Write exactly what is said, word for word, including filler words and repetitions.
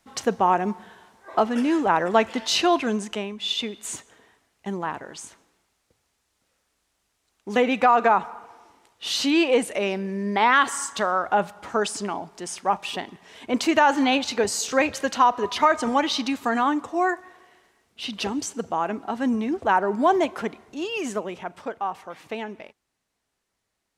to the bottom of a new ladder, like the children's game Chutes and Ladders. Lady Gaga, she is a master of personal disruption. In two thousand eight, she goes straight to the top of the charts, and what does she do for an encore? She jumps to the bottom of a new ladder, one that could easily have put off her fan base.